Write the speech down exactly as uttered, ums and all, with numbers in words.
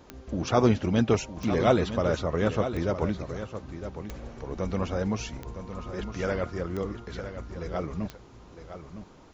usado instrumentos usado ilegales instrumentos para desarrollar su actividad política. Su actividad política. Por lo tanto, no sabemos si espiar a García Albiol es legal o no.